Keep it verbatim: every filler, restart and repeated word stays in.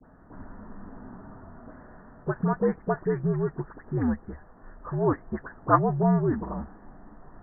Посмотреть последний выпуск Тимати. Хвостик. Кого бы он выбрал?